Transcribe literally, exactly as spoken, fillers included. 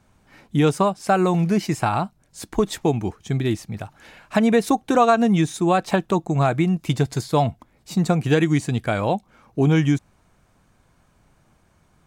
이어서 살롱드 시사, 스포츠본부 준비되어 있습니다. 한 입에 쏙 들어가는 뉴스와 찰떡궁합인 디저트송 신청 기다리고 있으니까요. 오늘 뉴스